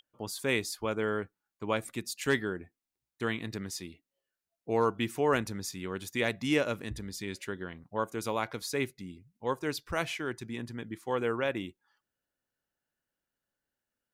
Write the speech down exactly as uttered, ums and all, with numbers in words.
people's face, whether the wife gets triggered during intimacy or before intimacy, or just the idea of intimacy is triggering, or if there's a lack of safety, or if there's pressure to be intimate before they're ready.